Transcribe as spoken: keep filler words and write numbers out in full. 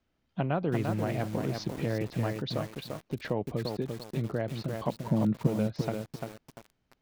Another reason why Apple is superior to Microsoft, the troll posted and grabbed some popcorn for the suck.